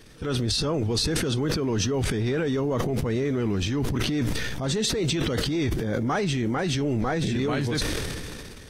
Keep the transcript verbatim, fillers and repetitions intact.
Transmissão, você fez muito elogio ao Ferreira e eu acompanhei no elogio, porque a gente tem dito aqui, é, mais, de, mais de um, mais de, de, mais de...